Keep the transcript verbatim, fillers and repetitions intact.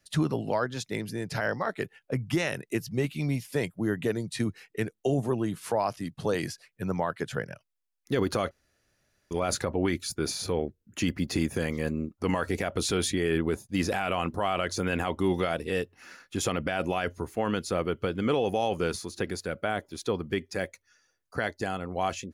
two of the largest names in the entire market. Again, it's making me think we are getting to an overly frothy place in the markets right now. Yeah, we talked the last couple of weeks, this whole G P T thing and the market cap associated with these add-on products, and then how Google got hit just on a bad live performance of it. But in the middle of all of this, let's take a step back. There's still the big tech crackdown in Washington.